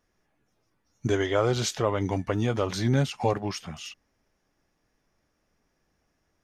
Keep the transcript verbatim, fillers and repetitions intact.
De vegades es troba en companyia d'alzines o arbustos.